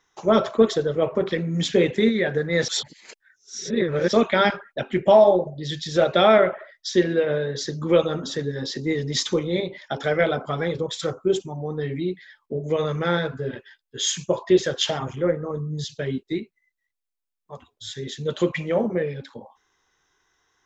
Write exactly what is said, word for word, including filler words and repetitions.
crois en tout cas que ça ne devrait pas être la municipalité à donner ça. C'est vrai ça quand la plupart des utilisateurs, c'est le, c'est le gouvernement, c'est, le, c'est des, des citoyens à travers la province. Donc, ce sera plus, à mon avis, au gouvernement de, de supporter cette charge-là et non une municipalité. En tout cas, c'est, c'est notre opinion, mais en tout cas.